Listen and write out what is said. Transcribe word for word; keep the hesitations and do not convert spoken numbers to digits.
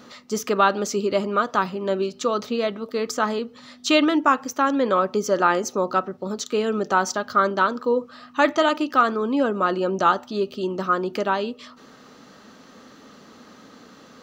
जिसके बाद मसीही रहनुमा Tahir Naveed Chaudhary advocate Sahib chairman Pakistan मिनॉरिटीज alliance मौका पर पहुंच गए और मुतासरा खानदान को हर तरह की कानूनी और माली अमदाद की यकीन दहानी कराई